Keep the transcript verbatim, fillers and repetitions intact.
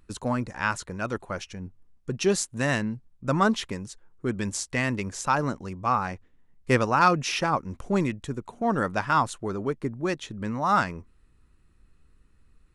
was going to ask another question, but just then the Munchkins, who had been standing silently by, gave a loud shout and pointed to the corner of the house where the Wicked Witch had been lying.